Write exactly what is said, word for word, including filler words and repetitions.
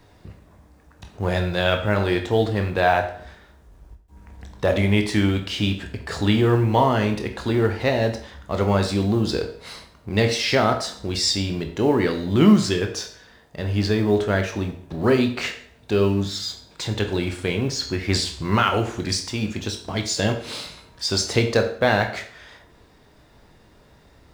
when uh, apparently they told him that that you need to keep a clear mind, a clear head, otherwise you lose it. Next shot, we see Midoriya lose it, and he's able to actually break those tentacly things with his mouth, with his teeth. He just bites them, says take that back.